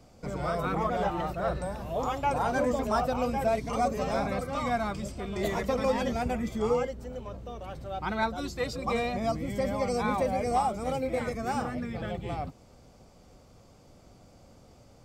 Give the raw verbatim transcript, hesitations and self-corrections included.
మనం వెళ్తాం స్టేషన్ కి కదా.